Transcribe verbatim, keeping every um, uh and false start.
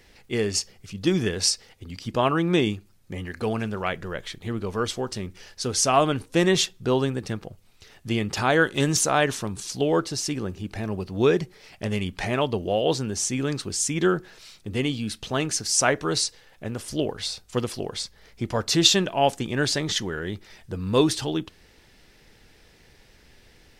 is if you do this and you keep honoring me, man, you're going in the right direction. Here we go, verse fourteen. So Solomon finished building the temple. The entire inside from floor to ceiling he paneled with wood, and then he paneled the walls and the ceilings with cedar, and then he used planks of cypress and the floors for the floors. He partitioned off the inner sanctuary, the most holy